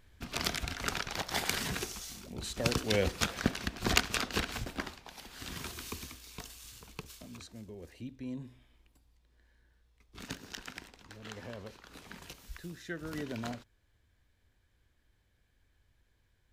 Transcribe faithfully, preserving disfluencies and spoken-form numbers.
We'll start with, I'm just going to go with heaping. Better to have it too sugary than not.